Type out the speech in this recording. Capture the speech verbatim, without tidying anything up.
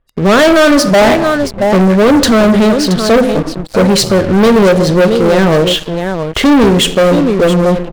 Lying on his back on the one-time handsome sofa where he spent many of his waking hours, Tooney responded grimly,